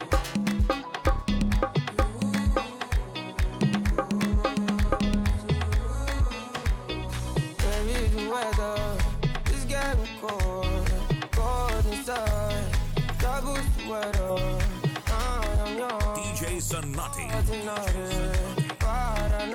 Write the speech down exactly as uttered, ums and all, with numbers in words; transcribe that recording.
D J Sonati.